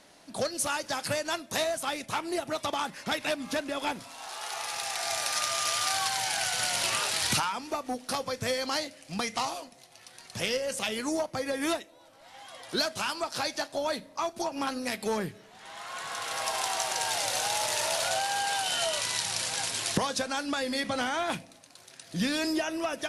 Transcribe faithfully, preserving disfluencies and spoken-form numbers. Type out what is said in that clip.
ขนทรายจากเครนนั้นเทใส่ทำเนียบรัฐบาลให้เต็มเช่นเดียวกันถามว่าบุกเข้าไปเทไหมไม่ต้องเทใส่รั้วไปเรื่อยๆแล้วถามว่าใครจะโกยเอาพวกมันไงโกยเพราะฉะนั้นไม่มีปัญหายืนยันว่าจะ